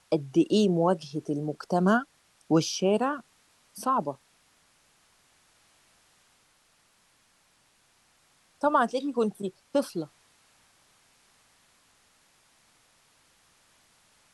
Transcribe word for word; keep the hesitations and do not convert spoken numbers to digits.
قد إيه مواجهة المجتمع والشارع صعبة. طبعًا هتلاقيكِ كنتِ طفلة.